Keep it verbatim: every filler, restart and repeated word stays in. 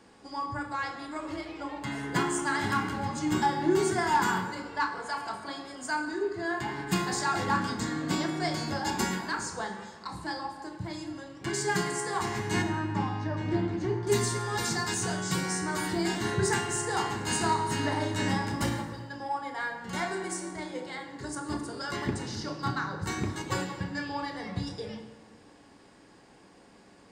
Come on, provide me rohypnol. Last night I called you a loser. I think that was after flaming Zambuca. I shouted at you, do me a favour. And that's when I fell off the pavement. Wish I could stop, and I'm not joking. Drinking too much and social smoking. Wish I could stop and start to behave and then wake up in the morning and never miss a day again. Cause I've got to learn when to shut my mouth. Wake up in the morning and be in